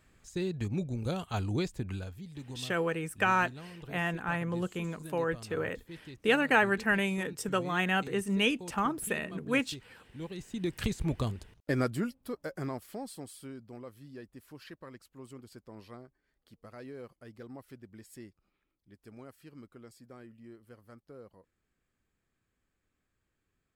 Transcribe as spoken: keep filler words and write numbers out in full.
de Mugunga à l'ouest de la ville de Goma. Show what he's got, and I'm looking forward to it. The other guy returning to the lineup is Nate Thompson, which... Le récit de Chris Mukand. Un adulte et un enfant sont ceux dont la vie a été fauchée par l'explosion de cet engin, qui par ailleurs a également fait des blessés. Les témoins affirment que l'incident a eu lieu vers vingt heures.